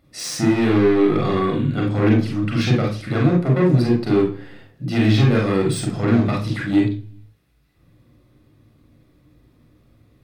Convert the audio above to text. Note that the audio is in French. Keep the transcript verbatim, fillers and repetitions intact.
c'est euh, un, un problème qui vous touchait particulièrement. Pourquoi vous êtes euh, dirigé vers euh, ce problème en particulier ?